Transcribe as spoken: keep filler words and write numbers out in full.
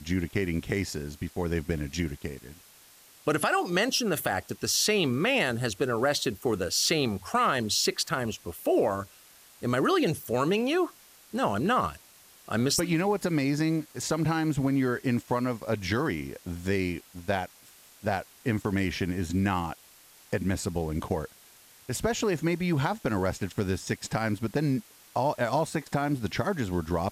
adjudicating cases before they've been adjudicated. But if I don't mention the fact that the same man has been arrested for the same crime six times before, am I really informing you? No, I'm not. I'm mis- But you know what's amazing? Sometimes when you're in front of a jury, they that that information is not admissible in court. Especially if maybe you have been arrested for this six times, but then all all six times the charges were dropped.